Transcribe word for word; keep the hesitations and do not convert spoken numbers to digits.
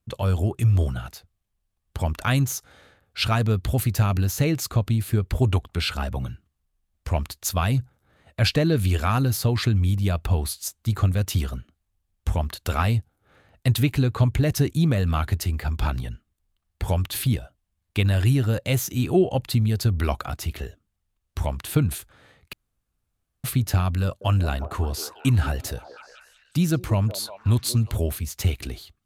Euro im Monat. Prompt eins. Schreibe profitable Sales-Copy für Produktbeschreibungen. Prompt zwei. Erstelle virale Social-Media-Posts, die konvertieren. Prompt drei. Entwickle komplette E-Mail-Marketing-Kampagnen. Prompt vier. Generiere S E O-optimierte Blogartikel. Prompt fünf. Profitable Online-Kurs-Inhalte. Diese Prompts nutzen Profis täglich.